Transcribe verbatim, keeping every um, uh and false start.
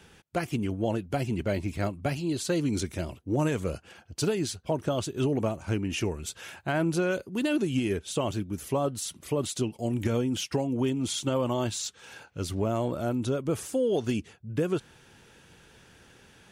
back in your wallet, back in your bank account, back in your savings account, whatever. Today's podcast is all about home insurance. And uh, we know the year started with floods, floods still ongoing, strong winds, snow and ice as well. And uh, before the devastating